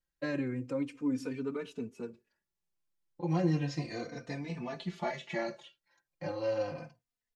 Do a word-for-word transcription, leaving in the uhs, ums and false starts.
Sério, então, tipo, isso ajuda bastante, sabe? Pô, maneiro, assim, eu, até minha irmã que faz teatro, ela,